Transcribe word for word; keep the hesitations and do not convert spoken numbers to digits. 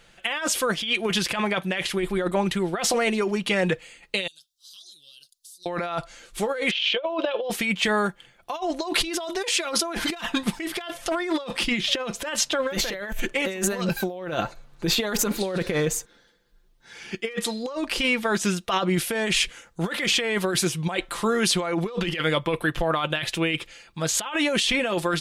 As for Heat, which is coming up next week, we are going to WrestleMania weekend in Hollywood, Florida, for a show that will feature... Oh, Loki's on this show, so we've got we've got three Loki shows. That's terrific. The sheriff it's is in Lo- Florida. The sheriff's in Florida case. It's Loki versus Bobby Fish, Ricochet versus Mike Cruz, who I will be giving a book report on next week, Masato Yoshino versus